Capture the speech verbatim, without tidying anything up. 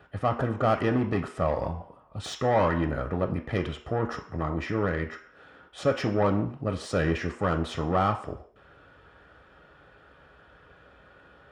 If I could have got any big fellow, a star, you know, to let me paint his portrait when I was your age, such a one, let us say, as your friend Sir Raffle.